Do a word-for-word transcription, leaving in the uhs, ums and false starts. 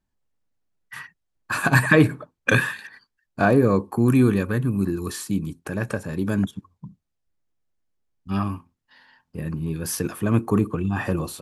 ايوه. ايوه، الكوري والياباني وال- والصيني التلاتة تقريبا. اه. يعني بس الافلام الكوري كلها حلوه